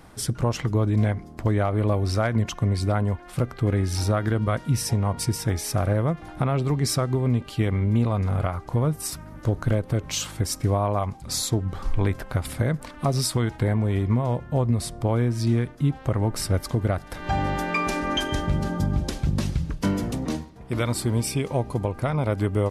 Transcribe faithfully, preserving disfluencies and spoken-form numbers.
se prošle godine pojavila u zajedničkom izdanju Frakture iz Zagreba i Sinopsisa iz Sarajeva, a naš drugi sagovornik je Milan Rakovac, pokretač festivala Sub Lit Cafe, a za svoju temu je imao odnos poezije i Prvog svetskog rata. I danas u emisiji Oko Balkana Radio Beograd